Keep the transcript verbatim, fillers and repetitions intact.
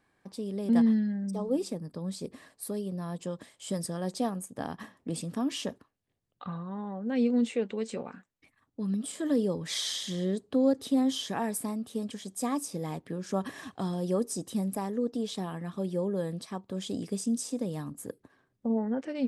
这一类的比较危嗯，险的东西，所以呢，就选择了这样子的旅行方式。哦，那一共去了多久啊？我们去了有十多天，十二三天，就是加起来，比如说，呃，有几天在陆地上，然后游轮差不多是一个星期的样子。哦，那它那